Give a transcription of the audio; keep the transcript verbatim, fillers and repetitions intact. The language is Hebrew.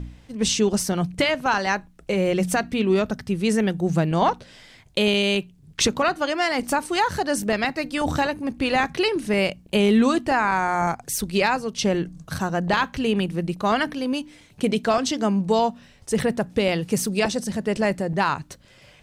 בשיעור אסונות טבע, ליד, אה, לצד פעילויות אקטיביזם מגוונות. אה, כשכל הדברים האלה צפו יחד, אז באמת הגיעו חלק מפעילי האקלים, והעלו את הסוגיה הזאת של חרדה אקלימית ודיכאון אקלימי, כדיכאון שגם בו צריך לטפל, כסוגיה שצריך לתת לה את הדעת.